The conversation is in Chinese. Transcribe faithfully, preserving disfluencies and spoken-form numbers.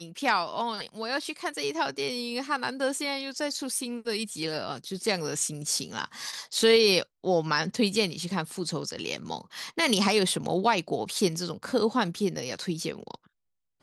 影票哦，我要去看这一套电影，它难得现在又再出新的一集了，就这样的心情啦。所以我蛮推荐你去看复仇者联盟。那你还有什么外国片这种科幻片的要推荐我？